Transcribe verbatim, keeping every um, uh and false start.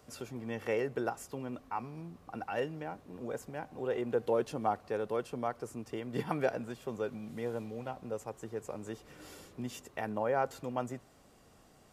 zwischen generell Belastungen am, an allen Märkten, U S-Märkten oder eben der deutsche Markt? Ja, der deutsche Markt ist ein Thema, die haben wir an sich schon seit mehreren Monaten. Das hat sich jetzt an sich nicht erneuert. Nur man sieht